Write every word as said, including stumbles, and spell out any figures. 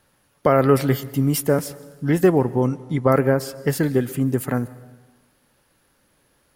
Para los legitimistas, Luis de Borbón y Vargas es el delfín de Francia.